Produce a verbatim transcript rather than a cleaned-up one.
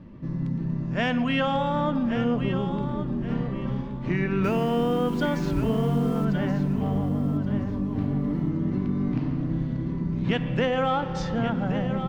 And we all know, we all know he loves us one and more. Yet there are times